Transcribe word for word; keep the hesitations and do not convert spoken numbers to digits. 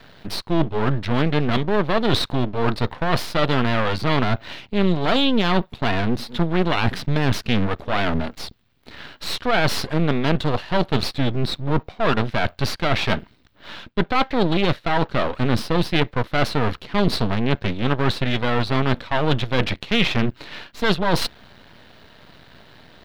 The school board joined a number of other school boards across southern Arizona in laying out plans to relax masking requirements. Stress and the mental health of students were part of that discussion. But Doctor Leah Falco, an associate professor of counseling at the University of Arizona College of Education, says while